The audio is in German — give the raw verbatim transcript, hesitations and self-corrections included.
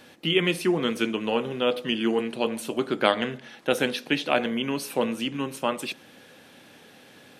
Die Emissionen sind um neunhundert Millionen Tonnen zurückgegangen. Das entspricht einem Minus von siebenundzwanzig